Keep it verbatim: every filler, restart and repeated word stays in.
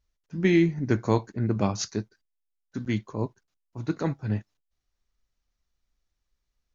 To be the cog in the basket, to be cog of the company.